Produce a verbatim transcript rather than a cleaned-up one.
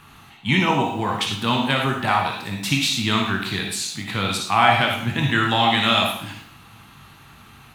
You know what works, but don't ever doubt it, and teach the younger kids, because I have been here long enough